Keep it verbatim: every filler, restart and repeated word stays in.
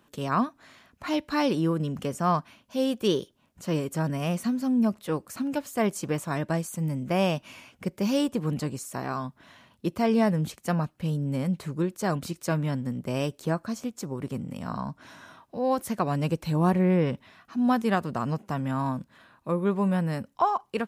볼게요. 팔팔이오님께서 헤이디, 저 예전에 삼성역 쪽 삼겹살 집에서 알바했었는데 그때 헤이디 본 적 있어요. 이탈리안 음식점 앞에 있는 두 글자 음식점이었는데 기억하실지 모르겠네요. 어, 제가 만약에 대화를 한마디라도 나눴다면 얼굴 보면은 어? 이렇게